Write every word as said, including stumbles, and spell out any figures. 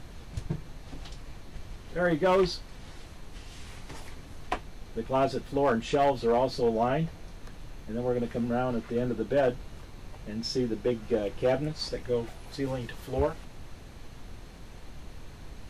There he goes. The closet floor and shelves are also lined. And then we're going to come around at the end of the bed and see the big uh, cabinets that go ceiling to floor.